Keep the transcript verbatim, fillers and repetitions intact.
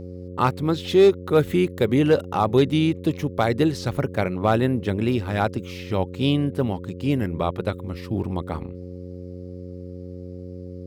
اَتھ منٛز چھِ کٲفی قٔبیلہٕ آبٲدی تہٕ چھُ پیدل سفر کرن والٮ۪ن جنگلی حیاتٕک شوقیٖن تہٕ محققیٖنَن باپتھ اکھ مشہوٗر مقام۔